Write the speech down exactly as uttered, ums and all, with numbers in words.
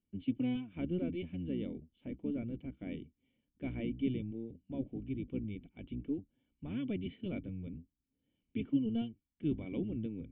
मानसिफ्रा हादोरारि हान्जायाव सायख'जानो थाखाय गाहाय गेलेमु मावख'गिरिफोरनि आथिंखौ माबायदि सोलादोंमोन बेखौ नुना गोबाल' मोनदोंमोन।